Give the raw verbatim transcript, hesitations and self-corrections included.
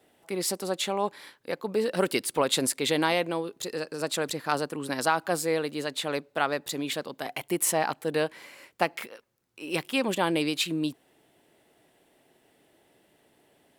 kdy se to začalo jakoby hrotit společensky, že najednou při, začaly přicházet různé zákazy, lidi začali právě přemýšlet o té etice a td. Tak jaký je možná největší mýtus